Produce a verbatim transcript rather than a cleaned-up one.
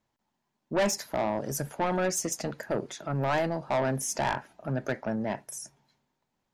Westphal is a former assistant coach on Lionel Holland's staff on the Brooklyn Nets.